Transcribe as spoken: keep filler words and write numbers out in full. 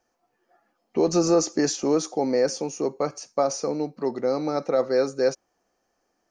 Todas as pessoas começam sua participação no programa através desta